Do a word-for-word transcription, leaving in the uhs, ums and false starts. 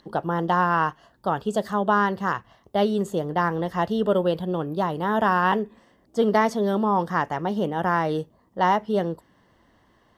กับมารดาก่อนที่จะเข้าบ้านค่ะได้ยินเสียงดังนะคะที่บริเวณถนนใหญ่หน้าร้านจึงได้ชะเง้อมองค่ะแต่ไม่เห็นอะไรและเพียง